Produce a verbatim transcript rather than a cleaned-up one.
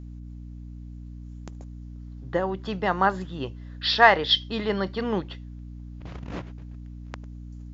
Да у тебя мозги шаришь или натянуть